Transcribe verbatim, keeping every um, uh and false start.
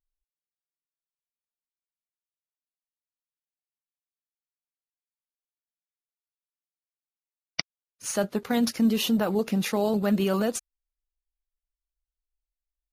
Set the print condition that will control when the ellipse